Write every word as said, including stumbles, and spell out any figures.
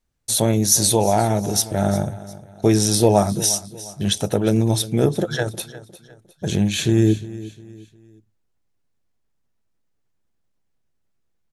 ações isoladas, para coisas isoladas. A gente está trabalhando no nosso primeiro projeto. A gente